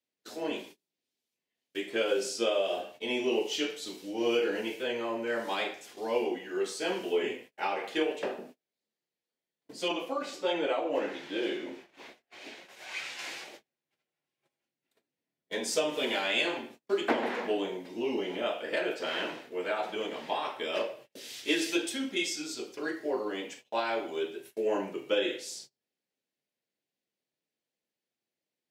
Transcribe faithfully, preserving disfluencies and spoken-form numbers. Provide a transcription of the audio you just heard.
clean, because uh, any little chips of wood or anything on there might throw your assembly out of kilter. So the first thing that I wanted to do, and something I am pretty comfortable in gluing up ahead of time without doing a mock-up, is the two pieces of three-quarter inch plywood that form the base.